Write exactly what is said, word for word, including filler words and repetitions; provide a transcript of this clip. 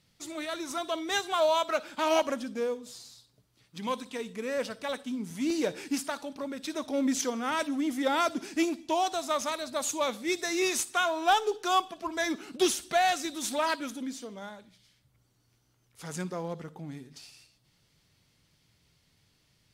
realizando a mesma obra, a obra de Deus. De modo que a igreja, aquela que envia, está comprometida com o missionário, o enviado, em todas as áreas da sua vida, e está lá no campo por meio dos pés e dos lábios do missionário, fazendo a obra com ele.